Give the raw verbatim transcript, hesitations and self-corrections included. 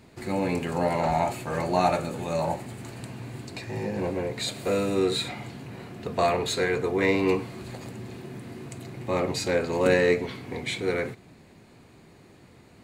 going to run off, or a lot of it will. Okay, and I'm going to expose the bottom side of the wing, bottom side of the leg, make sure that I